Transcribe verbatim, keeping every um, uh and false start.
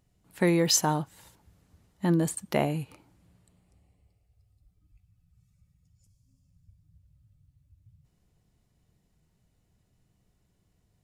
for yourself in this day.